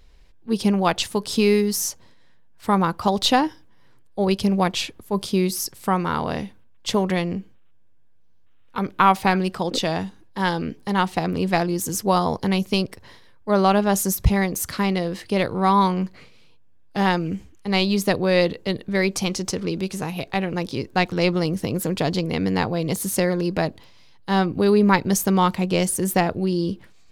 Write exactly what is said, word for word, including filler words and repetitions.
We can watch for cues from our culture, or we can watch for cues from our children, um, our family culture, um, and our family values as well. And I think where a lot of us as parents kind of get it wrong, um, and I use that word very tentatively because I I don't like you like labeling things or judging them in that way necessarily, but um, where we might miss the mark, I guess, is that we